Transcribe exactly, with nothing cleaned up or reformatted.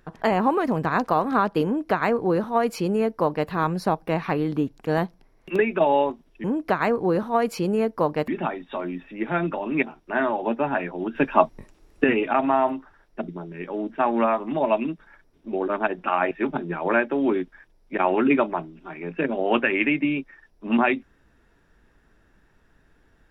誒，可唔可以同大家講下點解會開始呢一個嘅探索嘅系列嘅咧？呢個點解會開始呢一個嘅主題誰是香港人咧？我覺得係好適合，即係啱啱移民嚟澳洲啦。咁我諗無論係大小朋友咧，都會有呢個問題嘅。即係我哋呢啲唔係